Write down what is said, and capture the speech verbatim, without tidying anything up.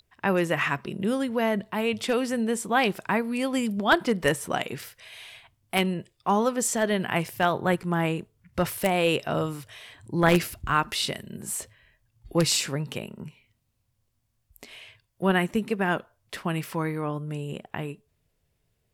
I was a happy newlywed. I had chosen this life. I really wanted this life. And all of a sudden, I felt like my buffet of life options was shrinking. When I think about twenty-four-year-old me, I